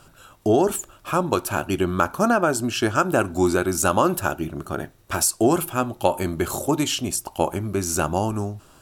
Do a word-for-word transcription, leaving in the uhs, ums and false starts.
عرف هم با تغییر مکان عوض میشه، هم در گذر زمان تغییر میکنه. پس عرف هم قائم به خودش نیست، قائم به زمان و